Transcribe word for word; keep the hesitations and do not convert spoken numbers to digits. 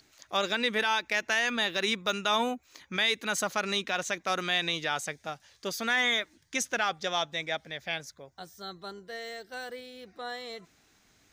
और गनी भिरा कहता है मैं गरीब बंदा हूँ, मैं इतना सफ़र नहीं कर सकता और मैं नहीं जा सकता। तो सुनाए किस तरह आप जवाब देंगे अपने फैंस को। असा बंदे गरीब